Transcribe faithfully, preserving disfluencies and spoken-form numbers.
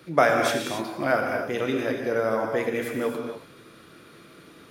Bij aan de zuidkant. Nou ja, de Berlin heb ik er al een paar keer informeel